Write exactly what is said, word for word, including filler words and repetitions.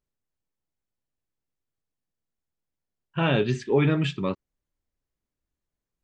Ha, risk oynamıştım.